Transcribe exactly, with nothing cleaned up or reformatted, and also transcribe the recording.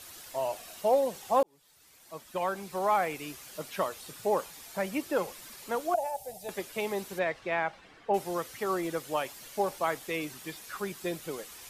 a whole host of garden variety of chart support. How you doing? Now, what happens if it came into that gap over a period of like four or five days and just creeped into it?